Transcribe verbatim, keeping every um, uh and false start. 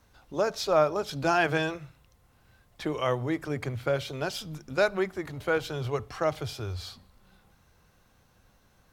Let's uh, let's dive in to our weekly confession. That's, that weekly confession is what prefaces